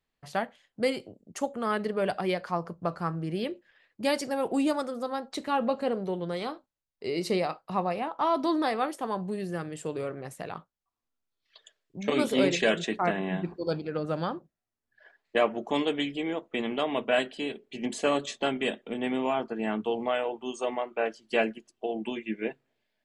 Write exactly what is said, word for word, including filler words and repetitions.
Arkadaşlar. Ben çok nadir böyle aya kalkıp bakan biriyim. Gerçekten böyle uyuyamadığım zaman çıkar bakarım dolunaya, e, şeye havaya. Aa dolunay varmış tamam bu yüzdenmiş oluyorum mesela. Bu Çok nasıl ilginç öyle bir gerçekten ya. farklılık olabilir o zaman? Ya bu konuda bilgim yok benim de ama belki bilimsel açıdan bir önemi vardır. Yani dolunay olduğu zaman belki gelgit olduğu gibi.